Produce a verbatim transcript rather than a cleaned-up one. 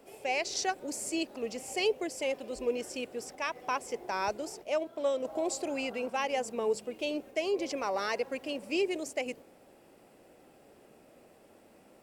fecha o ciclo de cem por cento dos municípios capacitados. É um plano construído em várias mãos por quem entende de malária, por quem vive nos territórios.